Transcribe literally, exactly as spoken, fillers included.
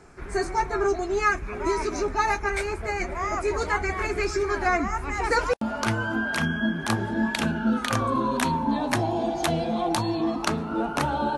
Să scoatem România din subjugarea care este ținută de treizeci și unu de ani. Să fie...